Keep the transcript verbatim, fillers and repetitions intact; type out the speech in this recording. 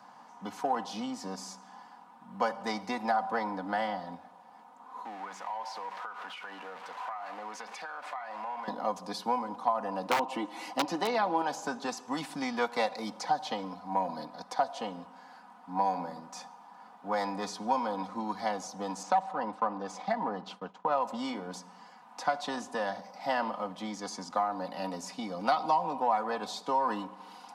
before Jesus, but they did not bring the man who was also a perpetrator of the crime. It was a terrifying moment of this woman caught in adultery. And today I want us to just briefly look at a touching moment, a touching moment when this woman who has been suffering from this hemorrhage for twelve years touches the hem of Jesus' garment and is healed. Not long ago, I read a story